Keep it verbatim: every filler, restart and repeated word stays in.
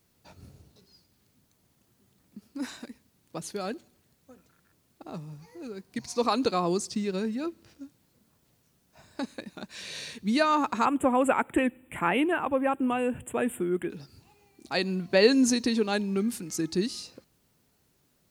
Was für ein? Ah, gibt es noch andere Haustiere hier? Wir haben zu Hause aktuell keine, aber wir hatten mal zwei Vögel. Einen Wellensittich und einen Nymphensittich.